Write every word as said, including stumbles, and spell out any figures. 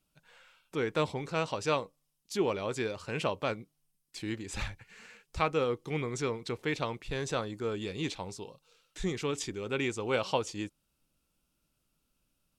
对，但红磡好像据我了解很少办体育比赛，它的功能性就非常偏向一个演艺场所。听你说启德的例子，我也好奇。